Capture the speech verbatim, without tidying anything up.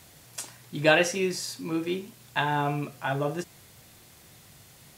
You gotta see this movie. Um, I love this.